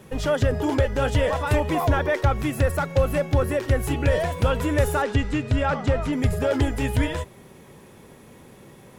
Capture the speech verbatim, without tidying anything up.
Changer tout mes dangers. Copie sniper cap visé, sac osé, posé, bien ciblé. Dans le dîner, ça dit Didi, Adjeti, mix deux mille dix-huit.